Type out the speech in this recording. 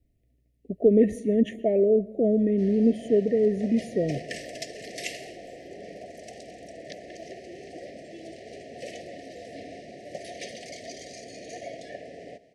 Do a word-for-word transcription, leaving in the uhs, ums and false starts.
O comerciante falou com o menino sobre a exibição.